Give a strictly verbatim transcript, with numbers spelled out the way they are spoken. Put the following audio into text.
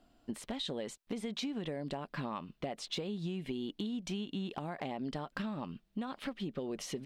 Specialist, visit Juvederm dot com. That's J U V E D E R M dot com. Not for people with severe